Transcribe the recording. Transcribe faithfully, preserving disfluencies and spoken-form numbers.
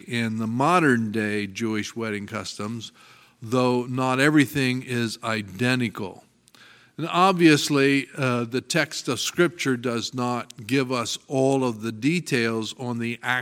in the modern day Jewish wedding customs, though not everything is identical. And obviously, uh, the text of Scripture does not give us all of the details on the